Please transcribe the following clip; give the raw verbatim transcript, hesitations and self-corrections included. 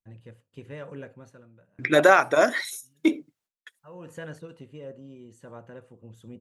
يعني كف كفاية أقول لك مثلًا بقى اتلدعت ها؟ أول سنة سُقت فيها دي سبعة آلاف وخمسمية